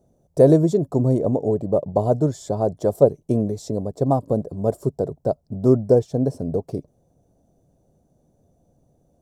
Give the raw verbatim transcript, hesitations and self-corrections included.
Television ꯀꯨꯝꯍꯩ ꯑꯃ ꯑꯣꯏꯔꯤꯕ ꯕꯍꯥꯗꯨꯔ ꯁꯥꯍ ꯖꯐꯔ ꯏꯪ ꯂꯤꯁꯤꯡ ꯑꯃ ꯆꯃꯥꯄꯟ ꯃꯔꯐꯨ ꯇꯔꯨꯛꯇ ꯗꯨꯔꯗꯔꯁꯟꯗ ꯁꯟꯗꯣꯛꯈꯤ꯫